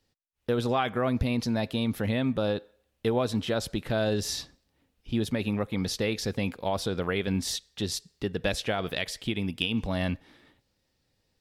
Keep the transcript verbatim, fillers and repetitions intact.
there was a lot of growing pains in that game for him, but it wasn't just because he was making rookie mistakes. I think also the Ravens just did the best job of executing the game plan.